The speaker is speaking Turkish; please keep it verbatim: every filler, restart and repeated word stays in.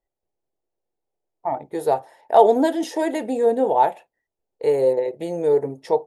Ha, güzel. Ya, onların şöyle bir yönü var. Eee, bilmiyorum çok